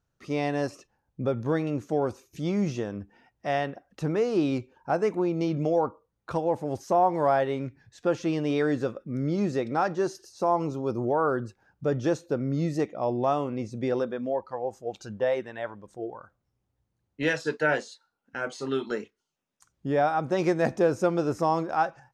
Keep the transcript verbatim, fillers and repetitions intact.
pianist, but bringing forth fusion. And to me, I think we need more colorful songwriting, especially in the areas of music, not just songs with words, but just the music alone needs to be a little bit more colorful today than ever before. Yes, it does. Absolutely. Yeah, I'm thinking that uh, some of the songs, I,